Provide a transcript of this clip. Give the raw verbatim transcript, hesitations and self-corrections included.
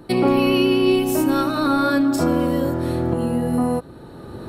peace until